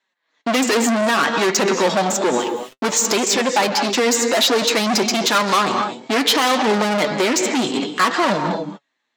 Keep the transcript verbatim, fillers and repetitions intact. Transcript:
This is not your typical homeschooling. With state-certified teachers specially trained to teach online, your child will learn at their speed, at home,